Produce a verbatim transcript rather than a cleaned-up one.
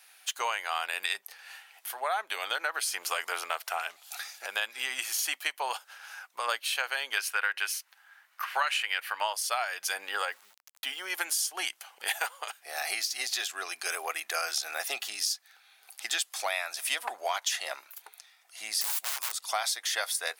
going on, and it, for what I'm doing, there never seems like there's enough time. And then you, you see people like Chef Angus that are just crushing it from all sides, and you're like, do you even sleep? Yeah, he's he's just really good at what he does, and I think he's he just plans. If you ever watch him, he's one of those classic chefs that